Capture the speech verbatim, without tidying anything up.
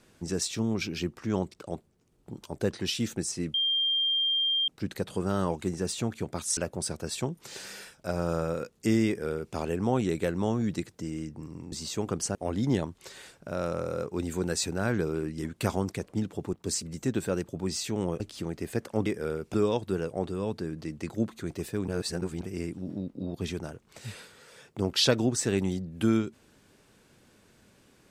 J'ai plus en, en, en tête le chiffre, mais c'est plus de quatre-vingts organisations qui ont participé à la concertation. Euh, et euh, parallèlement, il y a également eu des, des positions comme ça en ligne. Euh, au niveau national, euh, il y a eu quarante-quatre mille propos de possibilités de faire des propositions euh, qui ont été faites en euh, dehors, de la, en dehors de, de, des groupes qui ont été faits au national et, ou, ou, ou régional. Donc chaque groupe s'est réuni deux